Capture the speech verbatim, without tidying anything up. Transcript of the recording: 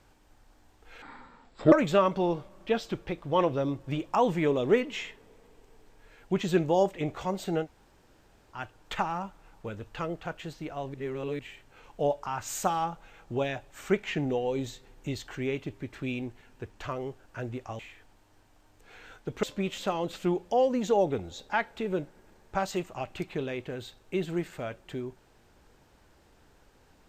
For example, just to pick one of them, the alveolar ridge, which is involved in consonant ata, where the tongue touches the alveolar ridge, or asa, where friction noise is created between the tongue and the alveolar ridge. The speech sounds through all these organs, active and passive articulators, is referred to